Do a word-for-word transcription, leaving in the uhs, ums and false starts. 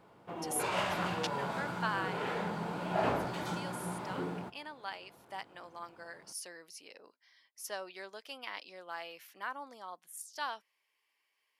To select number five, you feel stuck in a life that no longer serves you. So you're looking at your life, not only all the stuff